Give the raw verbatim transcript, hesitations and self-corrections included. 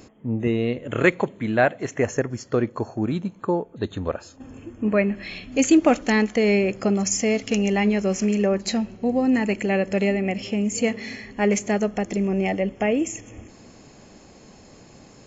de recopilar este acervo histórico jurídico de Chimborazo? Bueno, es importante conocer que en el año dos mil ocho hubo una declaratoria de emergencia al estado patrimonial del país.